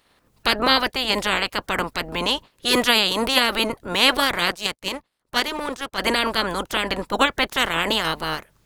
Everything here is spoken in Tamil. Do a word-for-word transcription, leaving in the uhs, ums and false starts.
பத்மாவதி என்று அழைக்கப்படும் பத்மினி இன்றைய இந்தியாவின் மேவார் ராஜ்யத்தின் பதிமூன்று பதினான்காம் நூற்றாண்டின் புகழ்பெற்ற ராணி ஆவார்.